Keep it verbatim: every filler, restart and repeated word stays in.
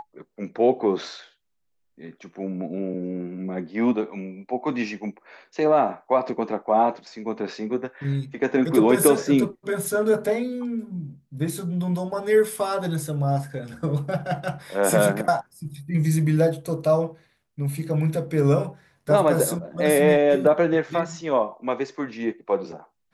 com poucos, tipo um, um, uma guilda, um pouco de, um, sei lá, quatro contra quatro, cinco contra cinco, E fica eu tô tranquilo. Ou então, pensando, eu assim, tô pensando até em ver se eu não dou uma nerfada nessa máscara, não. Se aham. ficar, se fica invisibilidade total, não fica muito apelão. Não, Tava mas pensando mais se é, meter, dá pra nerfar meter- assim, ó, uma vez por dia que pode usar.